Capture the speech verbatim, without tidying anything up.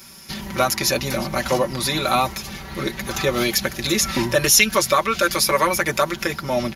Polanski's Adina, like Robert Musil art, whatever we expect at least. Mm-hmm. Then the sync was doubled. That was sort of almost like a double take moment.